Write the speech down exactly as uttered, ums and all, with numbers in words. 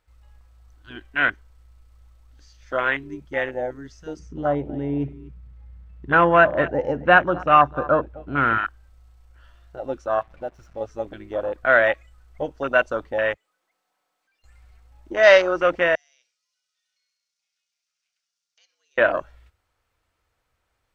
Just trying to get it ever so slightly. You know what? It, it, that looks off, but oh, mm. that looks off. That's as close as I'm gonna get it. All right. Hopefully that's okay. Yay! It was okay. In we go.